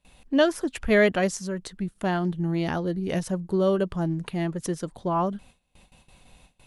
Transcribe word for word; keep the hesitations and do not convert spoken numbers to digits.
No such paradises are to be found in reality as have glowed upon the canvases of Claude.